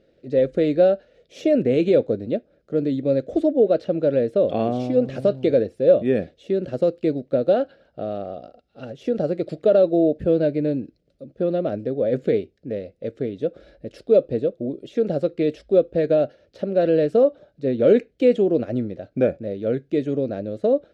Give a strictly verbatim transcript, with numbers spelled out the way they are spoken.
이제 에프에이가 오십사 개였거든요. 그런데 이번에 코소보가 참가를 해서 아. 오십오 개가 됐어요. 예. 오십오 개 국가가 아, 아 오십오 개 국가라고 표현하기는 표현하면 안 되고 에프에이, 네, 에프에이죠. 네, 축구협회죠. 오십오 개의 축구협회가 참가를 해서 이제 열 개 조로 나뉩니다. 네. 네, 열 개 조로 나눠서